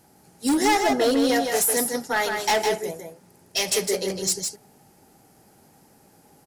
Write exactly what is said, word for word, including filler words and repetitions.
You have a mania for simplifying everything, answered the Englishman.